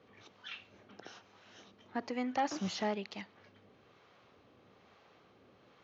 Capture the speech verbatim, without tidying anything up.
от винта смешарики.